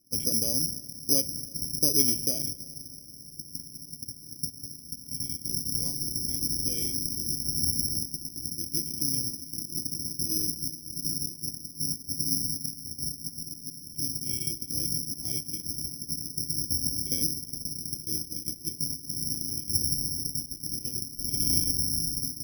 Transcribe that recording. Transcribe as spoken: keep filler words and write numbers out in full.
a trombone, what what would you say? Well, I would say the instrument is can be like eye candy. Okay. Okay, so you see, oh, I want to play an instrument, and then